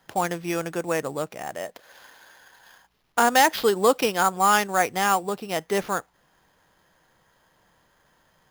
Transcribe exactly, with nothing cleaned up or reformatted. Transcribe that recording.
point of view and a good way to look at it. I'm actually looking online right now, looking at different